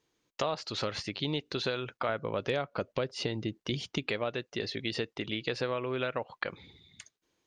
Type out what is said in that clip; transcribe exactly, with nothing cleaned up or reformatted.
Taastusarsti kinnitusel kaebavad eakad patsiendid tihti kevadeti ja sügiseti liigesevalu üle rohkem.